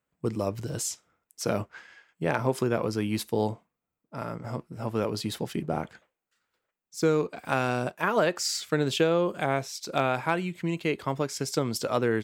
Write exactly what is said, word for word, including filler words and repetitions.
would love this. So yeah, hopefully that was a useful, um, ho- hopefully that was useful feedback. So uh, Alex, friend of the show, asked, uh, how do you communicate complex systems to others